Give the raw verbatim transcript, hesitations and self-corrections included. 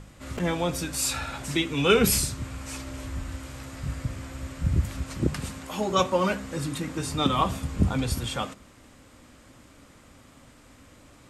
And once it's beaten loose, hold up on it as you take this nut off. I missed the shot.